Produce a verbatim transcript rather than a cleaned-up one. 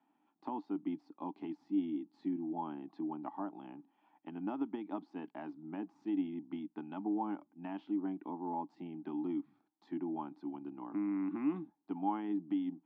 Tulsa beats O K C two to one to win the Heartland. And another big upset as Med City beat the number one nationally ranked overall team, Duluth, two to one to win the North. Mm-hmm. Des Moines beat